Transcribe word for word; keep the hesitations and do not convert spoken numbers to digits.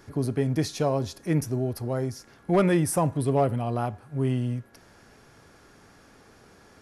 Chemicals are being discharged into the waterways. When these samples arrive in our lab, we